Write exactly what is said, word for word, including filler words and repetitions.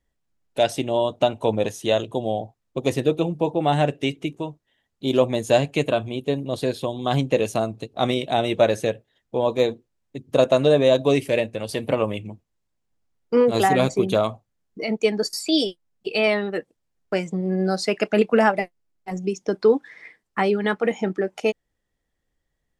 casi no tan comercial como, porque siento que es un poco más artístico y los mensajes que transmiten, no sé, son más interesantes, a mí, a mi parecer, como que tratando de ver algo diferente, no siempre lo mismo. Mm, No sé si lo has claro, sí, escuchado. entiendo. Sí, eh, pues no sé qué películas habrás visto tú. Hay una, por ejemplo, que